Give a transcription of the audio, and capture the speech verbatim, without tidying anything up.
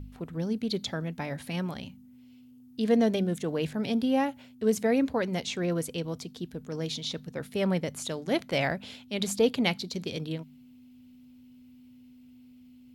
would really be determined by her family. Even though they moved away from India, it was very important that Sharia was able to keep a relationship with her family that still lived there and to stay connected to the Indian.